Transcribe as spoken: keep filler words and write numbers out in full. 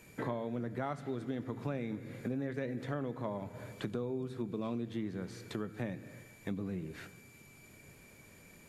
Call when the gospel is being proclaimed, and then there's that internal call to those who belong to Jesus to repent and believe.